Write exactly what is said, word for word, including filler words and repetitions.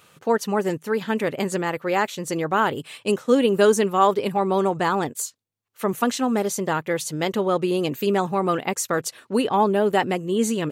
supports more than three hundred enzymatic reactions in your body, including those involved in hormonal balance. From functional medicine doctors to mental well-being and female hormone experts, we all know that magnesium